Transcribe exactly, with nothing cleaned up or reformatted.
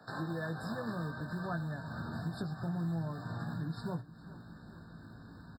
или отделы добивания, ну, все же, по-моему, еще